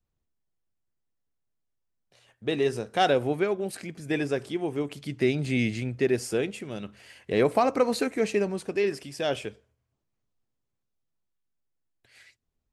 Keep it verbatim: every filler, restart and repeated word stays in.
Beleza. Cara, eu vou ver alguns clipes deles aqui, vou ver o que que tem de, de interessante, mano. E aí eu falo pra você o que eu achei da música deles, o que que você acha?